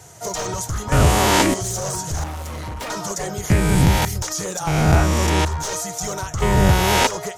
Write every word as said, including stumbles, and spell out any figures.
Todos los primeros canto que mi gente es trinchera, posiciona en lo que